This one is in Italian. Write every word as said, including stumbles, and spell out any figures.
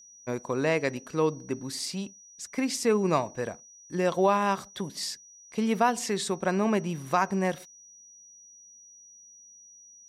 eh, collega di Claude Debussy, scrisse un'opera, Le Roi Artus, che gli valse il soprannome di Wagner.